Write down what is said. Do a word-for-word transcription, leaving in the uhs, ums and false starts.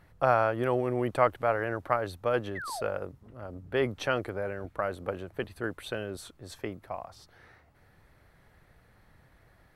Uh, you know, when we talked about our enterprise budgets, uh, a big chunk of that enterprise budget, fifty-three percent is, is feed costs.